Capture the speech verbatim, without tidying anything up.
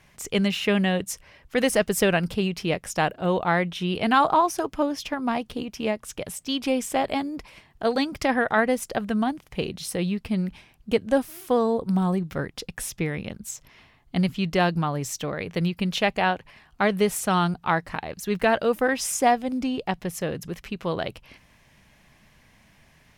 It's in the show notes for this episode on K U T X dot org. And I'll also post her My K U T X Guest D J set and a link to her Artist of the Month page so you can get the full Molly Burch experience. And if you dug Molly's story, then you can check out our This Song archives. We've got over seventy episodes with people like